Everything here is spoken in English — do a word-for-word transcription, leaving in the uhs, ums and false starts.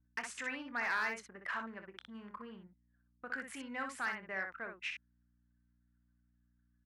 I strained my eyes for the coming of the king and queen, but could see no sign of their approach.